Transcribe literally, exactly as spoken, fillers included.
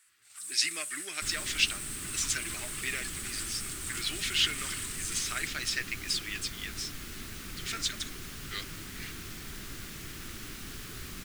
Sima Blue hat sie auch verstanden. Das ist halt überhaupt weder dieses philosophische noch dieses Sci-Fi-Setting ist so jetzt wie jetzt. So fand ich es ganz gut. Ja.